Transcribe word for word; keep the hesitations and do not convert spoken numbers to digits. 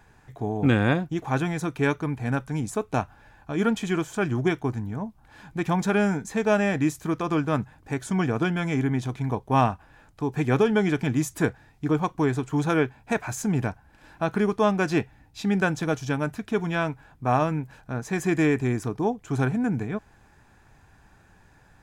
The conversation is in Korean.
네. 이 과정에서 계약금 대납 등이 있었다. 이런 취지로 수사를 요구했거든요. 근데 경찰은 세간의 리스트로 떠돌던 백이십팔 명의 이름이 적힌 것과 또 백팔 명이 적힌 리스트 이걸 확보해서 조사를 해봤습니다. 아 그리고 또 한 가지 시민단체가 주장한 특혜 분양 사십삼 세대에 대해서도 조사를 했는데요.